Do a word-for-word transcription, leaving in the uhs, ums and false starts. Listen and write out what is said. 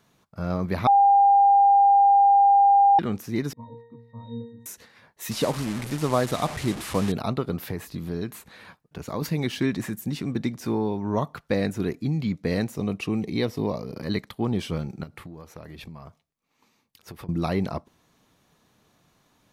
Äh, wir haben uns jedes Mal aufgefallen, dass es sich auch in gewisser Weise abhebt von den anderen Festivals. Das Aushängeschild ist jetzt nicht unbedingt so Rockbands oder Indie-Bands, sondern schon eher so elektronischer Natur, sage ich mal. So vom Line-Up.